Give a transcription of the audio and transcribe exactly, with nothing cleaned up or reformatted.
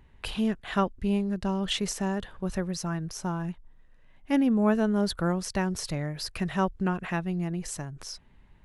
"Can't help being a doll," she said, with a resigned sigh, "any more than those girls downstairs can help not having any sense."